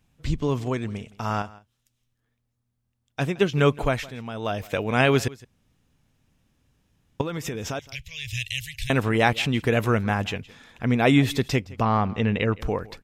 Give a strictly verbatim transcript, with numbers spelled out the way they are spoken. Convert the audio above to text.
people avoided me. Uh, I think there's no question in my life that when I was... Well, let me say this. I, I probably have had every kind of reaction you could ever imagine. I mean, I used to take bomb in an airport.